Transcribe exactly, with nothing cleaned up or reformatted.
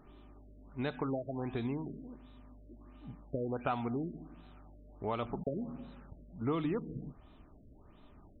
nekkul loo xamante ni tey la tàmbali wala fukkal loolu yëpp